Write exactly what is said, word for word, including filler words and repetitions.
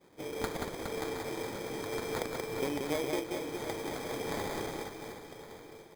Can you take it?